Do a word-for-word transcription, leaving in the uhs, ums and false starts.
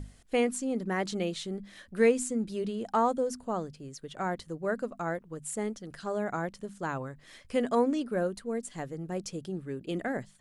Fancy and imagination, grace and beauty, all those qualities which are to the work of art what scent and color are to the flower, can only grow towards heaven by taking root in earth.